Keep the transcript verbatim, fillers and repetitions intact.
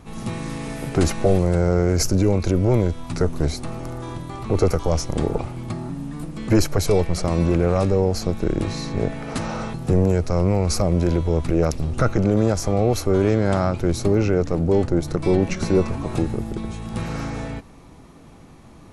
То есть полный стадион, трибуны, так, то есть вот это классно было. Весь поселок на самом деле радовался, то есть и мне это, ну, на самом деле было приятно. Как и для меня самого в свое время, то есть лыжи это был, то есть такой лучик света в какую-то.